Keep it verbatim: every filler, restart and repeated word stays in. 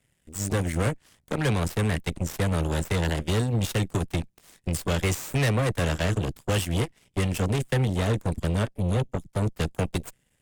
dix-neuf juin, comme le mentionne la technicienne en loisirs à la ville, Michel Côté. Une soirée cinéma est à l'horaire le trois juillet et une journée familiale comprenant une importante compétition.